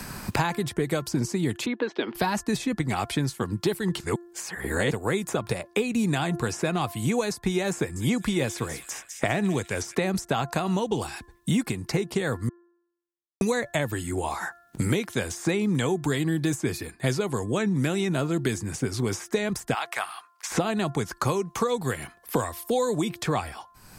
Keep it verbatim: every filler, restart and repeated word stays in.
Package pickups and see your cheapest and fastest shipping options from different rates up to eighty-nine percent off U S P S and U P S rates. And with the Stamps dot com mobile app, you can take care of wherever you are. Make the same no-brainer decision as over one million other businesses with Stamps dot com. Sign up with code PROGRAM for a four-week trial.